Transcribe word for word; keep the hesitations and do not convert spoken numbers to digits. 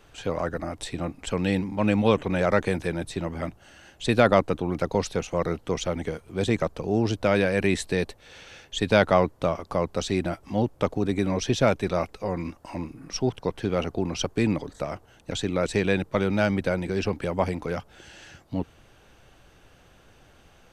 se on aikanaan, että siinä on, se on niin monimuotoinen ja rakenteinen, että siinä on vähän sitä kautta tullut niitä kosteusvaurioita. Tuossa niin vesikatto uusitaan ja eristeet sitä kautta, kautta siinä, mutta kuitenkin nuo sisätilat on, on suhtkot hyvässä kunnossa pinnoiltaan ja sillä siellä ei paljon näe mitään niin isompia vahinkoja. Mut